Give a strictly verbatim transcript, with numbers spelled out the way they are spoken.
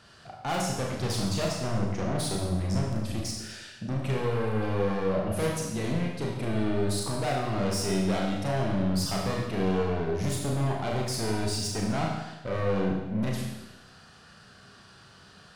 à cette application tierce, là en l'occurrence dans l'exemple Netflix. Donc euh, en fait il y a eu quelques scandales hein, ces derniers temps. On se rappelle que justement avec ce système là euh, Netflix